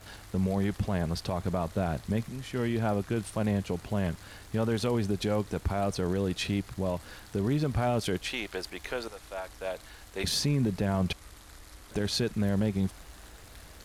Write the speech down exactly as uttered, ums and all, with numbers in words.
the more you plan. Let's talk about that. Making sure you have a good financial plan. You know, there's always the joke that pilots are really cheap. Well, the reason pilots are cheap is because of the fact that they've seen the downturn. They're sitting there making